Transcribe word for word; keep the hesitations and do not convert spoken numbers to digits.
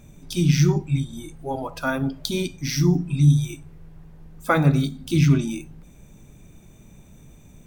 Ki jou liye? One more time. Ki jou liye? Finally, ki jou liye?